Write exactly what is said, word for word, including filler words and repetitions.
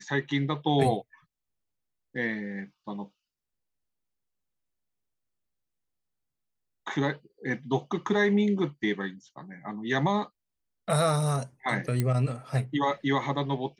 最近だと、はい、えー、っとあのクライえー、ロッククライミングって言えばいいんですかね。あの山、ああ、はい、えっと岩の、はい、岩、岩肌登って